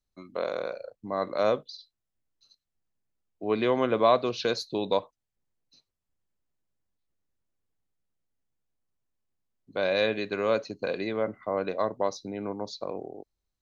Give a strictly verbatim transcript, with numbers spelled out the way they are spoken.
ب- مع الابس. واليوم اللي بعده شيست وضهر. بقالي دلوقتي تقريبا حوالي أربع سنين ونص أو